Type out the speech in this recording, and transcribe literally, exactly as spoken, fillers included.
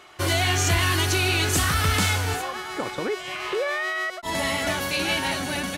There's energy inside. Go on, Tommy. Yeah.